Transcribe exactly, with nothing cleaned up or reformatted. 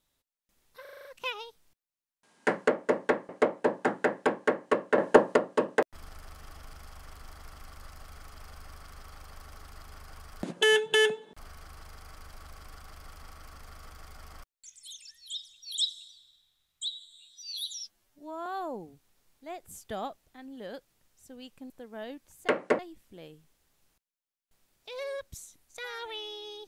Whoa! Let's stop and look so we can the road safely. Oops! Sorry!